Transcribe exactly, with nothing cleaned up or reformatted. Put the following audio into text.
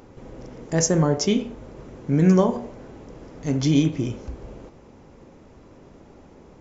S M R T, MINLAW, and G E P.